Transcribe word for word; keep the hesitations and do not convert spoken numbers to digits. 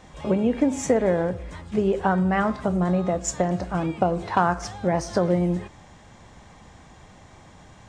When you consider the amount of money that's spent on Botox, Restylane,